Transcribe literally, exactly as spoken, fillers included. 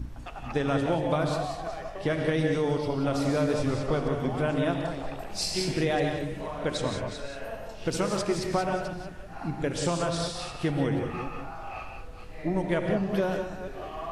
de las bombas que han caído sobre las ciudades y los pueblos de Ucrania, siempre hay personas. Personas que disparan y personas que mueren. Uno que apunta